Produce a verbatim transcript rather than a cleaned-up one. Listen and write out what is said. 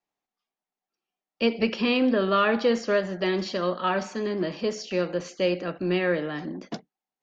It became the largest residential arson in the history of the state of Maryland.